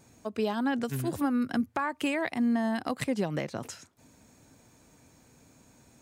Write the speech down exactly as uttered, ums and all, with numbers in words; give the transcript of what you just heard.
Europeanen, dat vroegen we hem een paar keer en uh, ook Geert-Jan deed dat.